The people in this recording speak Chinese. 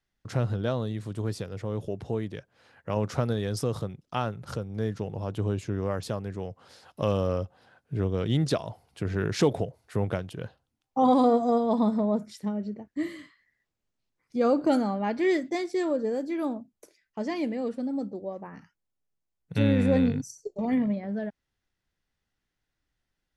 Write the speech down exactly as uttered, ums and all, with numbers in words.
穿很亮的衣服就会显得稍微活泼一点，然后穿的颜色很暗很那种的话，就会是有点像那种呃这个鹰角，就是社恐这种感觉。哦哦哦，我知道我知道，有可能吧，就是但是我觉得这种好像也没有说那么多吧，就是说你嗯喜欢什么颜色，